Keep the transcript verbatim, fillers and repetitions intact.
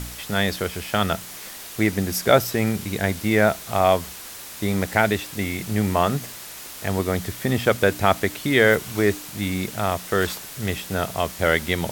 Shnayos Rosh Hashanah. We have been discussing the idea of being Mekadesh, the new month, and we're going to finish up that topic here with the uh, first Mishnah of Perek Gimel.